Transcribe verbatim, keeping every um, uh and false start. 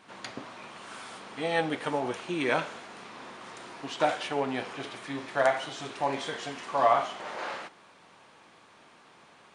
and we come over here, we'll start showing you just a few traps. This is a twenty-six inch cross.